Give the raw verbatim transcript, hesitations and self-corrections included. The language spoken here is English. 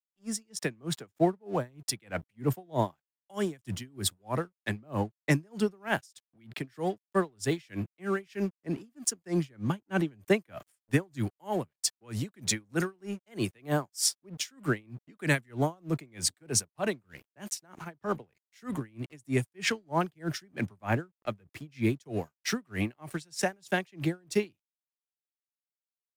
easiest and most affordable way to get a beautiful lawn. All you have to do is water and mow, and they'll do the rest. Weed control, fertilization, aeration, and even some things you might not even think of. They'll do all of it, while you can do literally anything else. With TruGreen, you can have your lawn looking as good as a putting green. That's not hyperbole. TruGreen is the official lawn care treatment provider of the P G A Tour. TruGreen offers a satisfaction guarantee.